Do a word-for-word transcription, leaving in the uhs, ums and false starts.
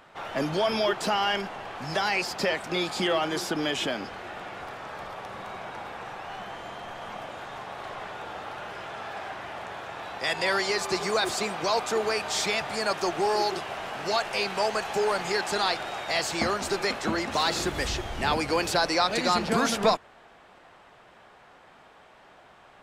And one more time, nice technique here on this submission. And there he is, the U F C welterweight champion of the world. What a moment for him here tonight as he earns the victory by submission. Now we go inside the octagon. Bruce Buffer.